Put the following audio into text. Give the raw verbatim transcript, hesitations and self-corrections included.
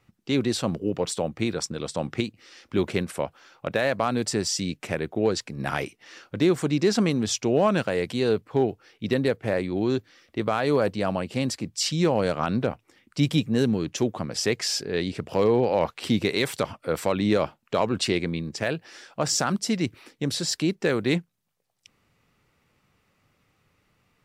Det er jo det, som Robert Storm Petersen, eller Storm P, blev kendt for. Og der er jeg bare nødt til at sige kategorisk nej. Og det er jo fordi, det som investorerne reagerede på i den der periode, det var jo, at de amerikanske ti-årige renter, de gik ned mod to komma seks. I kan prøve at kigge efter, for lige at dobbelttjekke mine tal. Og samtidig, jamen så skete der jo det,